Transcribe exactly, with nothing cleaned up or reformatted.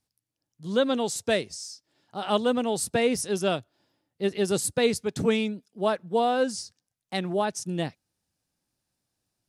Liminal space. A, a liminal space is a is, is a space between what was and what's next.